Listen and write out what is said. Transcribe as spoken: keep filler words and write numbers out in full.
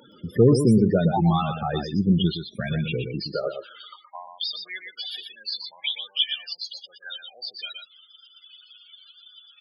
those things have gotten demonetized, even just random jokey stuff. Um, some weird like fitness and martial arts channels and stuff like that have also got